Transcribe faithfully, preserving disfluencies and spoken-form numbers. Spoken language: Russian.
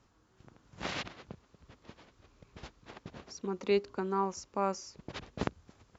смотреть канал спас